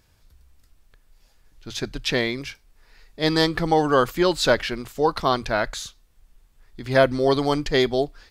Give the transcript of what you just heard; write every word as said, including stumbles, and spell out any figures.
Just hit the change. And then come over to our field section for contacts. If you had more than one table,